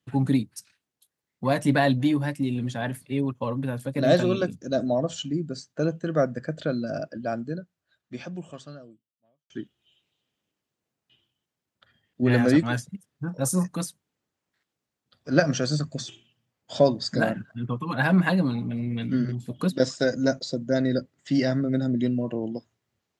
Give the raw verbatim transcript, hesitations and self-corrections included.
كونكريت، وهات لي بقى البي وهات لي اللي مش عارف ايه والحوارات بتاعت، فاكر انا انت عايز اقول لك، ال... لا ما اعرفش ليه، بس ثلاث ارباع الدكاتره اللي, اللي عندنا بيحبوا الخرسانه قوي، ما اعرفش ليه. ولما عشان بيجوا، اساس القسم. لا مش اساس القسم خالص لا كمان. انت تعتبر اهم حاجه من من من, مم. من في القسم. بس لا صدقني، لا في اهم منها مليون مره والله.